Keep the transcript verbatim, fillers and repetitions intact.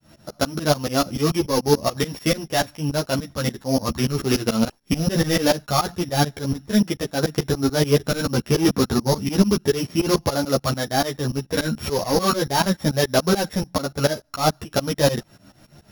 தம்பிராமையா, யோகி பாபு அப்படின்னு same casting தான் commit பண்ணிருக்கோம் அப்படின்னு சொல்லியிருக்காங்க. இந்த நிலையில கார்த்தி டைரக்டர் மித்ரன் கிட்ட கதை கிட்ட இருந்ததா ஏற்கனவே நம்ம கேள்விப்பட்டிருக்கோம். இரும்பு திரை ஹீரோ படங்களை பண்ண டைரக்டர் மித்ரன். சோ அவரோட டைரக்ஷன்ல டபுள் ஆக்ஷன் படத்துல கார்த்தி கமிட் ஆயிருக்கு.